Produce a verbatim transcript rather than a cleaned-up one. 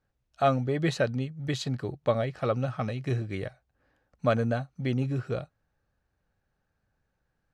आं बे बेसादनि बेसेनखौ बाङाइ खालामनो हानाय गोहो गैया, मानोना बेनि गोहोआ